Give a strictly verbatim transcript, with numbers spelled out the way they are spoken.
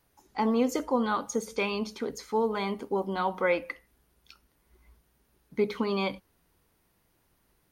A musical note sustained to its full length with no break between it.